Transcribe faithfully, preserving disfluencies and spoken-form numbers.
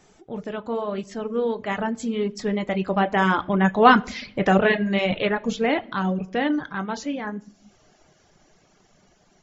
Urteroko hitzordu garrantzitsuenetariko bata honakoa, eta horren erakusle aurten hamasei